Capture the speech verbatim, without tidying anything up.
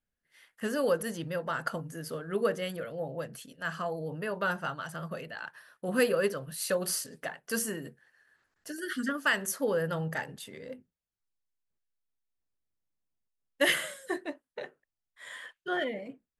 可是我自己没有办法控制说，如果今天有人问我问题，那好，我没有办法马上回答，我会有一种羞耻感，就是就是好像犯错的那种感觉。对，